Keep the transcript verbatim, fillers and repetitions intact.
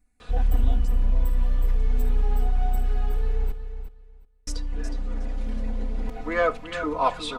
We have two officers